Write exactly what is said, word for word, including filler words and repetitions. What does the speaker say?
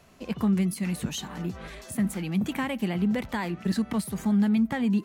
e convenzioni sociali, senza dimenticare che la libertà è il presupposto fondamentale di